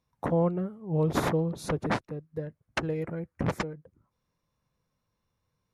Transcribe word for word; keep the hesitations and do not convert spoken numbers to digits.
Corner also suggested that the playwright referred.